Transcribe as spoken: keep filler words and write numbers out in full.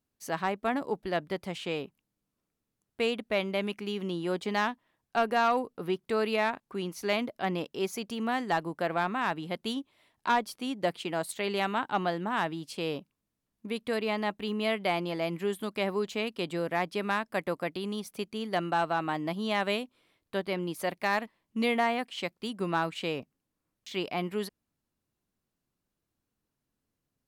સહાય પણ ઉપલબ્ધ થશે. પેઇડ પેન્ડેમિક લીવની યોજના અગાઉ વિક્ટોરિયા, ક્વીન્સલેન્ડ અને એસીટીમાં લાગુ કરવામાં આવી હતી. આજથી દક્ષિણ ઓસ્ટ્રેલિયામાં અમલમાં આવી છે. વિક્ટોરિયાના પ્રીમિયર ડેનિયલ એન્ડ્રુઝનું કહેવું છે કે જો રાજ્યમાં કટોકટીની સ્થિતિ લંબાવવામાં નહીં આવે તો તેમની સરકાર નિર્ણાયક શક્તિ ગુમાવશે. શ્રી એન્ડ્રુઝ